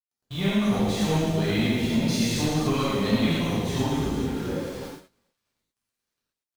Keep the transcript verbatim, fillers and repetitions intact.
鹰口鳅为平鳍鳅科原鹰口鳅属的鱼类。